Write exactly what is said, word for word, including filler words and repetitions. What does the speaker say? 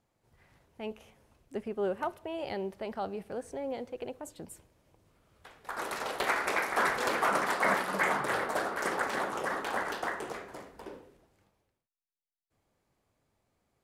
thank the people who helped me, and thank all of you for listening, and take any questions.